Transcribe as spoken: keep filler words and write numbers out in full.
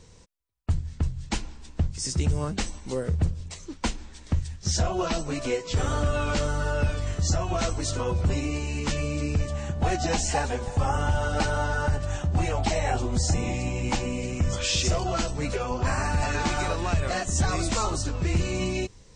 Is this thing on? Word. So what, we get drunk. So what, we smoke weed. We're just having fun. We don't care who sees. Oh, so what, we go out. Hey, let me get a lighter. That's how it's supposed to be.